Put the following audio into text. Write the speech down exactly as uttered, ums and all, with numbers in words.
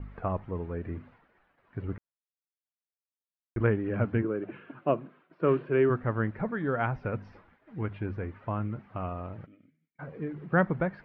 top little lady, because we big lady, yeah, big lady. Um, so today we're covering Cover Your Assets, which is a fun. Uh, Grandpa Beck's